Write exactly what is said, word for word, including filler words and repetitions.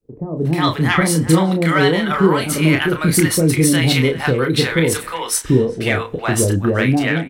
Calvin, Calvin Harrison, Tom Grennan are right here at the most listened to station in Pembroke, of course, Pure West Radio.